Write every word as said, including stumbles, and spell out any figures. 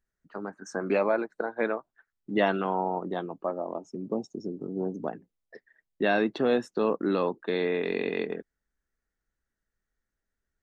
mucho más se enviaba al extranjero, ya no, ya no pagabas impuestos. Entonces, bueno, ya dicho esto, lo que